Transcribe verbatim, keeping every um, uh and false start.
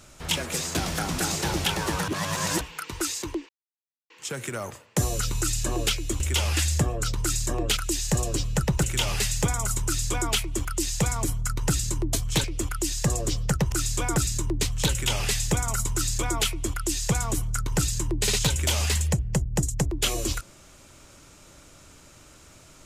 Check this out. Check it out. Check it out. Check it out. Bounce, bounce, bounce. Check, bounce. Check it out. Bounce, bounce, bounce. Check it out.